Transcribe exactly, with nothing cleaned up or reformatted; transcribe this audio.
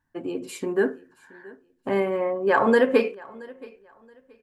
diye düşündüm. Ee, ya onları pek